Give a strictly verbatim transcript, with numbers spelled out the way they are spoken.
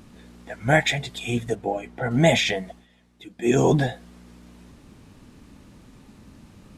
The merchant gave the boy permission to build